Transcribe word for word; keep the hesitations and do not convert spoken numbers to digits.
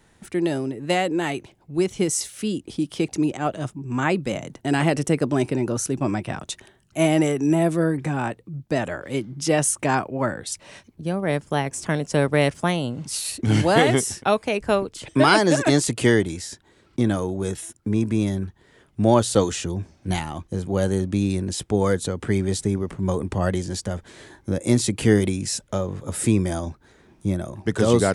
Afternoon, that night, with his feet, he kicked me out of my bed, and I had to take a blanket and go sleep on my couch. And it never got better. It just got worse. Your red flags turn into a red flame. What? Okay, Coach. Mine is insecurities, you know, with me being more social now, as whether it be in the sports or previously we're promoting parties and stuff, the insecurities of a female, you know. Because those, you got